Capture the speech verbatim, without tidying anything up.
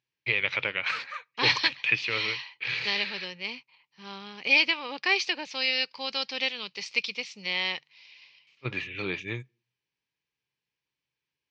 げいな方が多かったりします。なるほどね。ああ、えー、でも若い人がそういう行動を取れるのって素敵ですね。そうですね、そうですね。